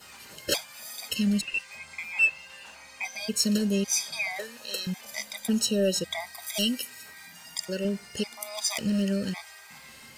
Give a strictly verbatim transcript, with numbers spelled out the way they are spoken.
Camera some of these and front here is a bank, little pig in the middle, and